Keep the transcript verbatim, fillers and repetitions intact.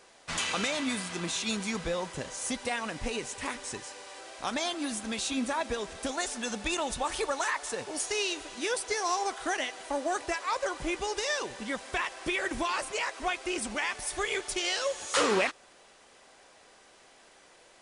A man uses the machines you build to sit down and pay his taxes. A man uses the machines I build to listen to the Beatles while he relaxes. Well, Steve, you steal all the credit for work that other people do. Did your fat beard Wozniak write these raps for you too? Ooh,